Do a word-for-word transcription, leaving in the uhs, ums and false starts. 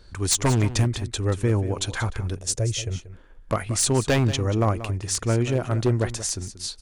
was strongly tempted to reveal what had happened at the station, but he saw danger alike in disclosure and in reticence.